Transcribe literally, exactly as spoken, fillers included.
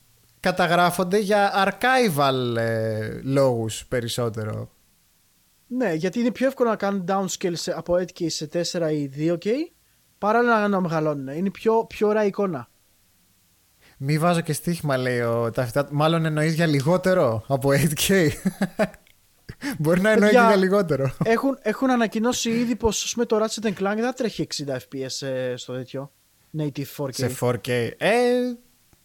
καταγράφονται για archival ε, λόγους περισσότερο. Ναι, γιατί είναι πιο εύκολο να κάνουν downscale σε, από έιτ κέι σε τέσσερα ή δύο κέι παρά να, να μεγαλώνουν. Είναι πιο, πιο ωραία εικόνα. Μη βάζω και στοίχημα, λέει ο Ταφιτά. Μάλλον εννοείς για λιγότερο από έιτ κέι. Μπορεί να εννοεί και για λιγότερο. Έχουν, έχουν ανακοινώσει ήδη πως με το Ratchet and Clank δεν τρέχει εξήντα φρέιμς στο τέτοιο native φορ κέι. Σε φορ κέι. Ε,